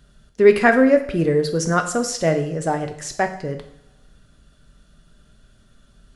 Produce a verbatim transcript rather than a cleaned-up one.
The recovery of Peters was not so steady as I had expected.